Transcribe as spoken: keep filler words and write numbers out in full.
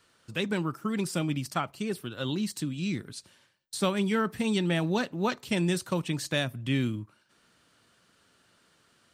They've been recruiting some of these top kids for at least two years. So in your opinion, man, what what can this coaching staff do